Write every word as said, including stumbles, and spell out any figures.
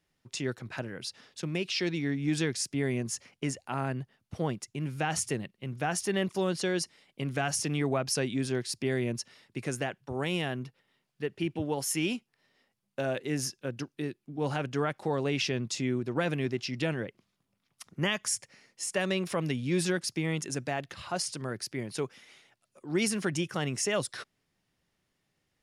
to your competitors. So make sure that your user experience is on point. Invest in it. Invest in influencers, invest in your website user experience, because that brand that people will see uh, is a, it will have a direct correlation to the revenue that you generate. Next, stemming from the user experience is a bad customer experience. So reason for declining sales